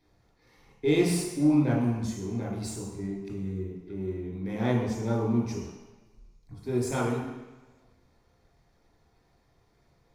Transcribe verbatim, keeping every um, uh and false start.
Es un anuncio, un aviso que, que eh, me ha emocionado mucho. Ustedes saben